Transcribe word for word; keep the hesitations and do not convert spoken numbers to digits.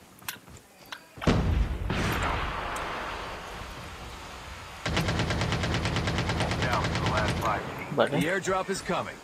The airdrop is coming.